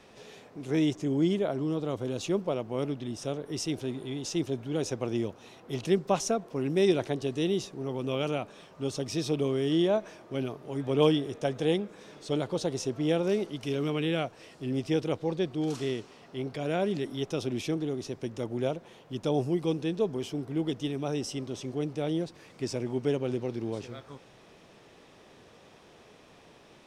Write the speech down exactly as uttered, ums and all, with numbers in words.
redistribuir alguna otra federación para poder utilizar esa, infra, esa infraestructura que se perdió. El tren pasa por el medio de las canchas de tenis, uno cuando agarra los accesos lo veía, bueno, hoy por hoy está el tren, son las cosas que se pierden y que de alguna manera el Ministerio de Transporte tuvo que encarar y, y esta solución creo que es espectacular y estamos muy contentos porque es un club que tiene más de ciento cincuenta años que se recupera para el deporte uruguayo.